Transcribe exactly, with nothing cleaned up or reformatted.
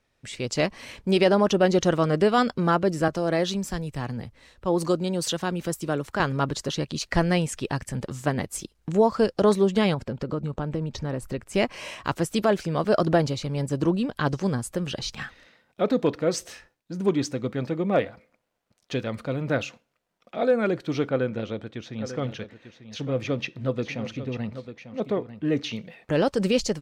W świecie nie wiadomo, czy będzie czerwony dywan, ma być za to reżim sanitarny. Po uzgodnieniu z szefami festiwalu w Cannes ma być też jakiś kaneński akcent w Wenecji. Włochy rozluźniają w tym tygodniu pandemiczne restrykcje, a festiwal filmowy odbędzie się między drugim a dwunastym września. A to podcast z dwudziestego piątego maja. Czytam w kalendarzu. Ale na lekturze kalendarza przecież się nie skończy. Trzeba wziąć nowe książki do ręki. No to lecimy. Prelot dwieście